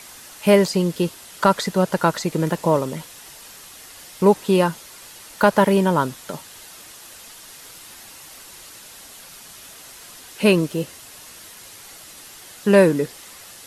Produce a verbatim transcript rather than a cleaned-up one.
Helsinki, kaksituhattakaksikymmentäkolme. Lukija Katariina Lantto. Henki. Löyly.